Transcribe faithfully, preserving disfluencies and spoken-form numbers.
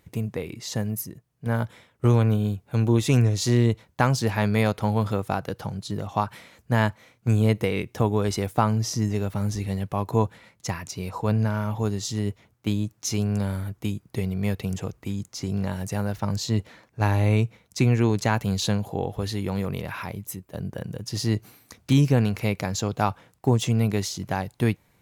一定得生子。那如果你很不幸的是当时还没有同婚合法的同志的话，那你也得透过一些方式，这个方式可能包括假结婚啊，或者是滴精啊，滴对你没有听错，滴精啊这样的方式来进入家庭生活，或是拥有你的孩子等等的。这是第一个你可以感受到过去那个时代对